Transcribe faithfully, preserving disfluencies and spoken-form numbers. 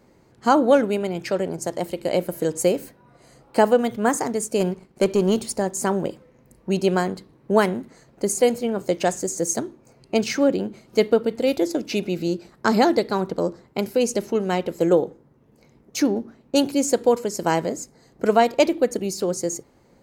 How will women and children in South Africa ever feel safe? Government must understand that they need to start somewhere. We demand, one, the strengthening of the justice system, ensuring that perpetrators of G B V are held accountable and face the full might of the law. Two, increase support for survivors, provide adequate resources,